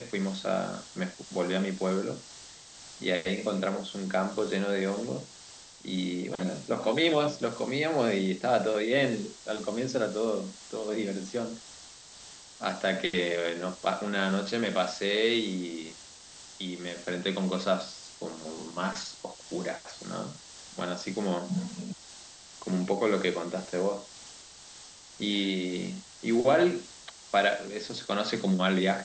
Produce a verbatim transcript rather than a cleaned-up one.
fuimos a, me volví a mi pueblo y ahí encontramos un campo lleno de hongos y bueno, los comimos, los comíamos y estaba todo bien. Al comienzo era todo, todo diversión. Hasta que nos, una noche me pasé y, y me enfrenté con cosas como más oscuras, ¿no? Bueno, así como, como un poco lo que contaste vos. Y igual, para eso se conoce como mal viaje.